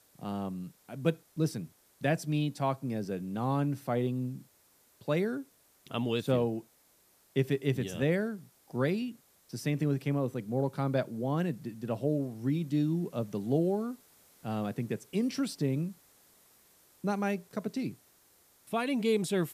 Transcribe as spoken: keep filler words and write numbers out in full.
Um, but listen, that's me talking as a non-fighting player. I'm with so you. So if it, if it's yeah. there, great. It's the same thing when it came out with like Mortal Kombat one. It did, did a whole redo of the lore. Um, I think that's interesting. Not my cup of tea. Fighting games are